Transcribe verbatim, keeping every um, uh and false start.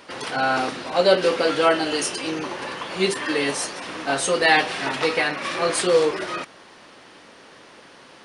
uh, other local journalists in his place uh, so that uh, they can also